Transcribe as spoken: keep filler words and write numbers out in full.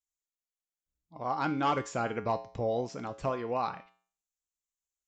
Well, I'm not excited about the polls, and I'll tell you why.